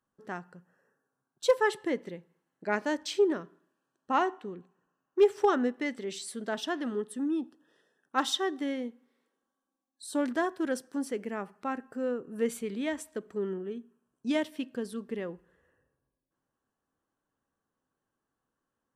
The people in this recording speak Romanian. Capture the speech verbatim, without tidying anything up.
tacă. Ce faci, Petre? Gata cina? Patul? Mi-e foame, Petre, și sunt așa de mulțumit, așa de... Soldatul răspunse grav, parcă veselia stăpânului i-ar fi căzut greu.